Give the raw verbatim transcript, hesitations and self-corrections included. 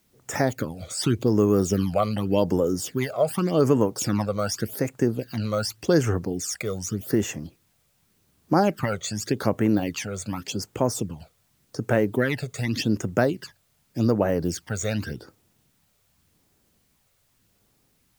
tackle, super lures and wonder wobblers, we often overlook some of the most effective and most pleasurable skills of fishing. My approach is to copy nature as much as possible, to pay great attention to bait and the way it is presented.